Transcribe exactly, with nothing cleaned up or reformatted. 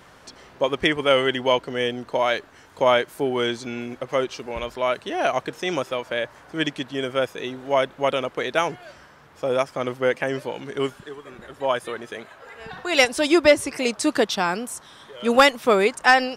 but the people there were really welcoming, quite quite forward and approachable, and I was like, yeah, I could see myself here. It's a really good university. Why why don't I put it down? So that's kind of where it came from. It was it wasn't advice or anything. Brilliant. So you basically took a chance, yeah. You went for it, and